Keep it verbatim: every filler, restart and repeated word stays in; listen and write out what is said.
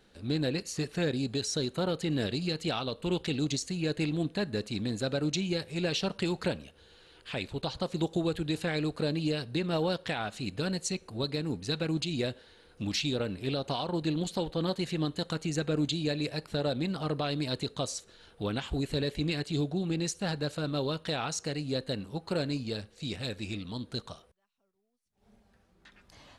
من الاستئثار بالسيطرة النارية على الطرق اللوجستية الممتدة من زاباروجية إلى شرق أوكرانيا، حيث تحتفظ قوة الدفاع الأوكرانية بمواقع في دونيتسك وجنوب زاباروجية، مشيرا إلى تعرض المستوطنات في منطقة زاباروجية لأكثر من أربعمائة قصف ونحو ثلاثمائة هجوم استهدف مواقع عسكرية أوكرانية في هذه المنطقة.